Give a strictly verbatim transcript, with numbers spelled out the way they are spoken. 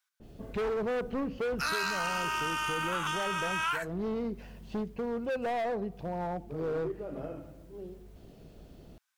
Quel retour ce semence que le voile dans le charnier, si tout le lard y trempe.